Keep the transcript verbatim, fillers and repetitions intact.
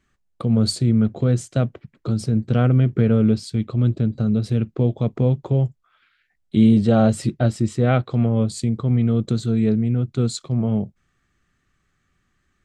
Como si me cuesta p- concentrarme, pero lo estoy como intentando hacer poco a poco y ya así, así sea como cinco minutos o diez minutos, como